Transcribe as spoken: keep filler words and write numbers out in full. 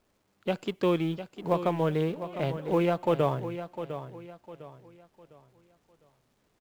yakitori, guacamole, and oyakodon.